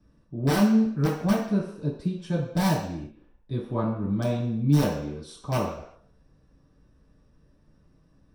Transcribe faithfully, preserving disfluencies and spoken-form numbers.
One requiteth a teacher badly, if one remain merely a scholar.